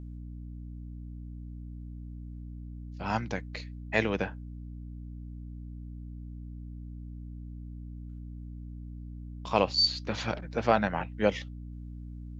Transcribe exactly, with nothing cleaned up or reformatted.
فهمتك، حلو ده. خلاص اتفق... اتفقنا يا معلم، يلا.